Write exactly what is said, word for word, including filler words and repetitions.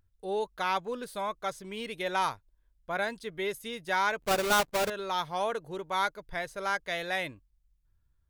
ओ काबुलसँ कश्मीर गेलाह, परञ्च बेसी जाड़ पड़ला पर लाहौर घुरबाक फैसला कयलनि।